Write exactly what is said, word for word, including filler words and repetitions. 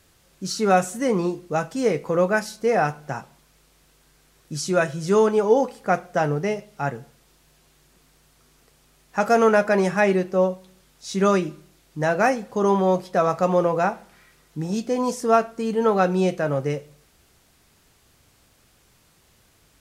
石はすでに脇へ転がしてあった。石は非常に大きかったのである。墓の中に入ると、白い長い衣を着た若者が右手に座っているのが見えたので、